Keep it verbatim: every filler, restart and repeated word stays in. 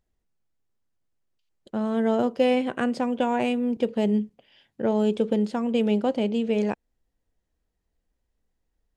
Ờ, rồi ok, ăn xong cho em chụp hình. Rồi chụp hình xong thì mình có thể đi về lại.